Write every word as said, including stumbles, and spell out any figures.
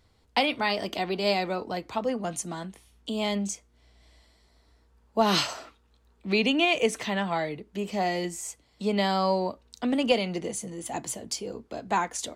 I didn't write like every day. I wrote like probably once a month. And wow, reading it is kind of hard because, you know, I'm going to get into this in this episode too, but backstory.